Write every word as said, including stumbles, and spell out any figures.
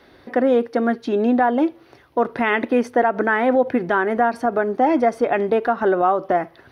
करें, एक चम्मच चीनी डालें और फेंट के इस तरह बनाएं, वो फिर दानेदार सा बनता है, जैसे अंडे का हलवा होता है।